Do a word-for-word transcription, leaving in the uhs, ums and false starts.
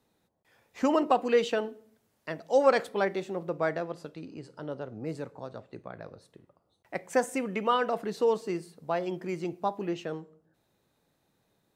Human population and over-exploitation of the biodiversity is another major cause of the biodiversity loss. Excessive demand of resources by increasing population